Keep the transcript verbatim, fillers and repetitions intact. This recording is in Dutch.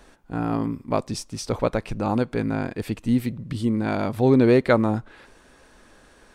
Um, maar het is, het is toch wat ik gedaan heb. En uh, effectief, ik begin uh, volgende week aan... Uh,